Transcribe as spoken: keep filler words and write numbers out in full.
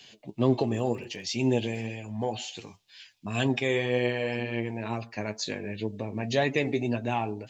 non come ora, cioè Sinner è un mostro, ma anche Alcaraz, cioè, ruba, ma già ai tempi di Nadal,